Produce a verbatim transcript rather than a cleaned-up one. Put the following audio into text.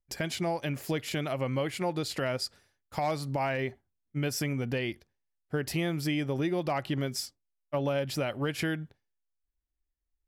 intentional infliction of emotional distress caused by missing the date. Per T M Z, the legal documents allege that Richard